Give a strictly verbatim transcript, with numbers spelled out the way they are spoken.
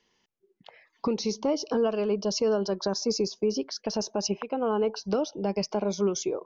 Consisteix en la realització dels exercicis físics que s'especifiquen a l'annex dos d'aquesta resolució.